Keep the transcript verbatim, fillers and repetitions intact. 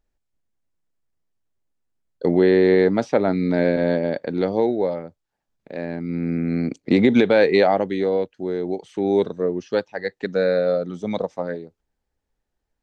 ومثلا آه، اللي هو آم، يجيب لي بقى ايه عربيات و- وقصور وشوية حاجات كده، لزوم الرفاهية.